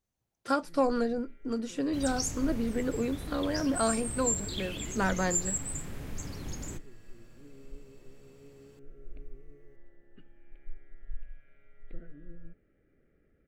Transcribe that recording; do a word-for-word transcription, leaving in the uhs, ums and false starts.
Tat tonlarını düşününce aslında birbirine uyum sağlayan ve ahenkli olacak lezzetler bence.